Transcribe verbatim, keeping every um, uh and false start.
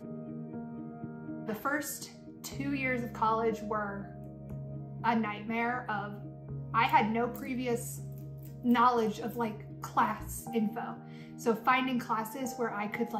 The first two years of college were a nightmare of, I had no previous knowledge of like class info. So finding classes where I could like